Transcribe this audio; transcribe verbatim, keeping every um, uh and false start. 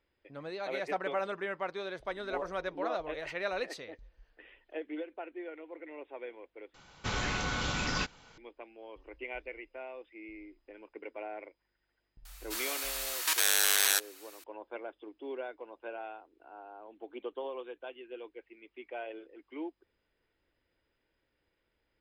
No me diga que ya está preparando el primer partido del Español de la próxima temporada, porque ya sería la leche. El primer partido no, porque no lo sabemos, pero estamos recién aterrizados y tenemos que preparar reuniones, eh, bueno, conocer la estructura, conocer a, a un poquito todos los detalles de lo que significa el, el club.